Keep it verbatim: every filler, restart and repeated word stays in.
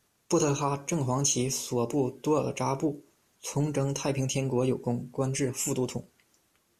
布特哈正黄旗索布多尔扎布从征太平天国有功，官至副都统。